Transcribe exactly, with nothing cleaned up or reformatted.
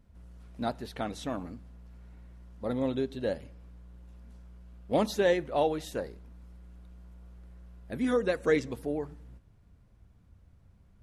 Not this kind of sermon, but I'm going to do it today. Once saved, always saved. Have you heard that phrase before?